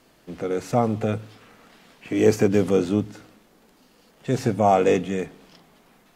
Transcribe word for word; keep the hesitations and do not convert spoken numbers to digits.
interesantă și este de văzut ce se va alege